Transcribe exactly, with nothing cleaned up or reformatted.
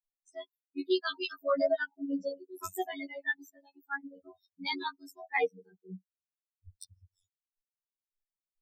क्योंकि काफी अफोर्डेबल आपको मिल जाएगी। तो सबसे पहले गाइस आप इसका जाके फंड देखो, देन मैं आपको उसका प्राइस बताती हूँ।